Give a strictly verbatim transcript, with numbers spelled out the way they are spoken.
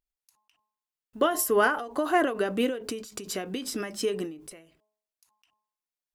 Bos wa ok oheroga biro tich tich abich machiegni te.